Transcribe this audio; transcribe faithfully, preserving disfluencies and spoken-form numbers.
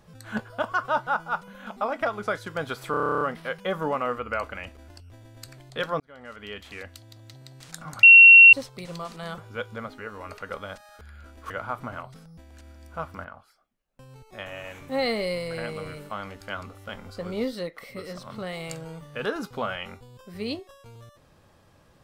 I like how it looks like Superman's just throwing everyone over the balcony. Everyone's going over the edge here. Oh my. Just beat him up now. That, there must be everyone if I got that. I got half my health. Half my health. And hey, apparently we finally found the thing. So the music is on. playing. It is playing. V?